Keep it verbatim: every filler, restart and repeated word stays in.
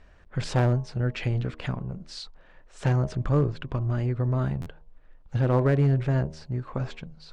Her silence and her change of countenance, silence imposed upon my eager mind, that had already in advance new questions,